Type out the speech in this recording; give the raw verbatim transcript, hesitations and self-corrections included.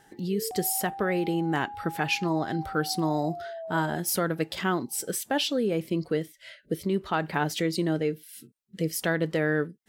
used to separating that professional and personal uh, sort of accounts, especially I think with with new podcasters. You know, they've they've started their